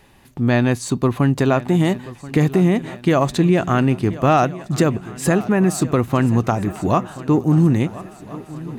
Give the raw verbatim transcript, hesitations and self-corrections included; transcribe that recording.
manage super fund چلاتے ہیں کہتے ہیں کہ آسٹریلیا آنے کے بعد جب سیلف مینج سپر فنڈ متعارف ہوا تو انہوں نے